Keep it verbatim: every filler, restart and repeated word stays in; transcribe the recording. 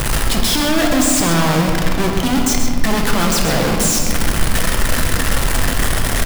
To cheer and sigh, repeat at a crossroads.